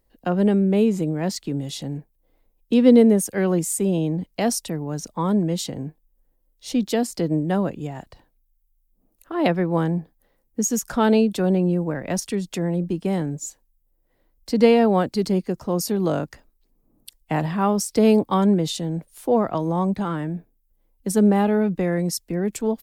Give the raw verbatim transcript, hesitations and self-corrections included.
of an amazing rescue mission. Even in this early scene, Esther was on mission. She just didn't know it yet. Hi, everyone. This is Connie joining you where Esther's journey begins. Today I want to take a closer look at how staying on mission for a long time is a matter of bearing spiritual